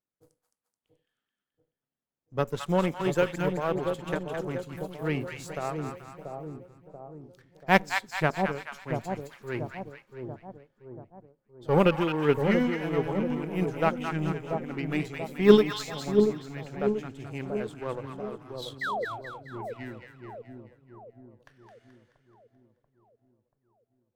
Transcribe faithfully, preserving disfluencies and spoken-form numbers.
But this morning, please open your Bibles to chapter twenty-three to start with. Acts chapter twenty-three. So I want to do a review, we're going to do an introduction, we're going to be meeting Felix, I want to do an introduction to him as well as review.